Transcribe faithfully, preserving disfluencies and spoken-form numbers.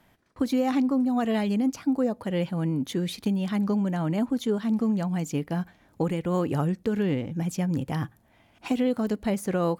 호주의 한국 영화를 알리는 창구 역할을 해온 주 시드니 한국문화원의 호주 한국영화제가 올해로 열 도를 맞이합니다. 해를 거듭할수록